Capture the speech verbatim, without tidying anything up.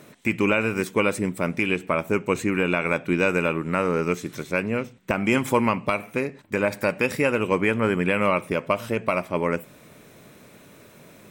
titulares de escuelas infantiles para hacer posible la gratuidad del alumnado de dos y tres años, también forman parte de la estrategia del gobierno de Emiliano García Paje para favorecer